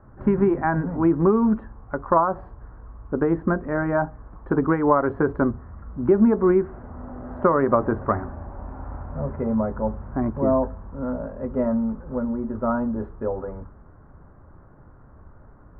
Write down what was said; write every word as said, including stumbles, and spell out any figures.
T V, and we've moved across the basement area to the Greywater system. Give me a brief story about this, Brian. Okay, Michael. Thank you. Well, uh, again, when we designed this building,